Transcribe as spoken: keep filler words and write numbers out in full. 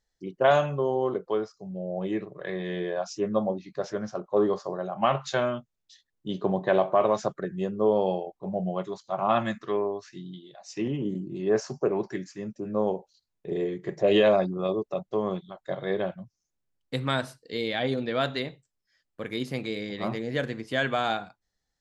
aplicando, le puedes como ir eh, haciendo modificaciones al código sobre la marcha y como que a la par vas aprendiendo cómo mover los parámetros y así, y, y es súper útil, sí, entiendo eh, que te haya ayudado tanto en la carrera, ¿no? Es más, eh, hay un debate porque dicen que la Ajá. inteligencia artificial va